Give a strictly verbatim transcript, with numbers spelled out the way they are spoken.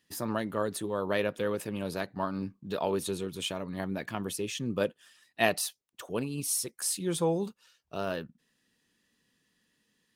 some right guards who are right up there with him. You know, Zach Martin always deserves a shout out when you're having that conversation. But at twenty-six years old, uh,